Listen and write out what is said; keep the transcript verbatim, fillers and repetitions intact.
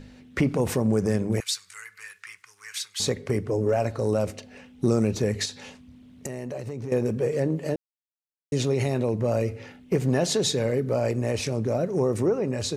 people from within. We have some very bad people. We have some sick people, radical left lunatics. And I think they're the big, and, and easily handled by, if necessary, by National Guard, or if really necessary,